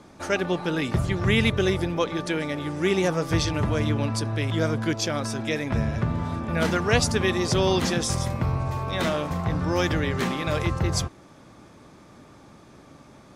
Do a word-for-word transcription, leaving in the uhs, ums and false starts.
Credible belief. If you really believe in what you're doing and you really have a vision of where you want to be, you have a good chance of getting there. You know, the rest of it is all just, you know, embroidery really. You know, it, it's